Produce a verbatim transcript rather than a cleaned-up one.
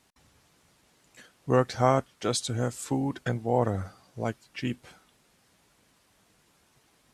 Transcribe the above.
Worked hard just to have food and water, like the sheep.